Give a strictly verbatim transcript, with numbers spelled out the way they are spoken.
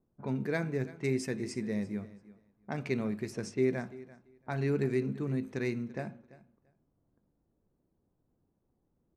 con grande attesa e desiderio. Anche noi questa sera alle ore ventuno e trenta